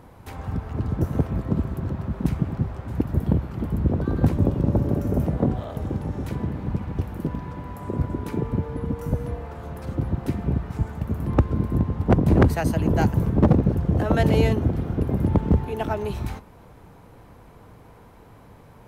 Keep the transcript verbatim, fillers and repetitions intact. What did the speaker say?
Sasalita. Tama na yun. Yun na kami.